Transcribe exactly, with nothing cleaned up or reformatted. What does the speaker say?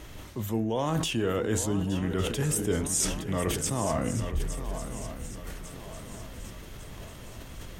Velatia is a unit of distance, not of time.